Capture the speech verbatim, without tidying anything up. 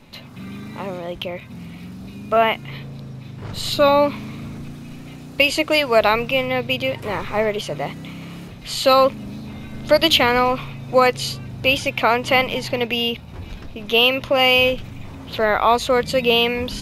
I don't really care. But, so, basically what I'm gonna be doing, nah, I already said that. So, for the channel, what's basic content is gonna be gameplay for all sorts of games.